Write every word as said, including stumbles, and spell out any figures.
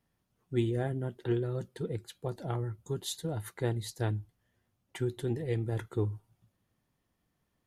We are not allowed to export our goods to Afghanistan due to the embargo.